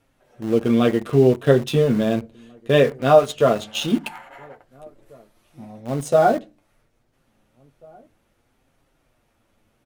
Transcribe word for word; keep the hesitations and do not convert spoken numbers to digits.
Looking like a cool cartoon, man. Okay, now let's draw his cheek. On one side.